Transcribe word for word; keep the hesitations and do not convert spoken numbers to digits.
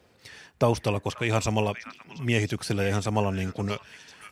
taustalla, koska ihan samalla miehityksellä ja ihan samalla niin kuin